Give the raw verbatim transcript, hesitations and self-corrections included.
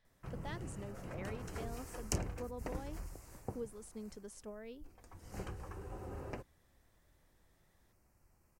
"But that is no fairy tale," said the little boy, who was listening to the story.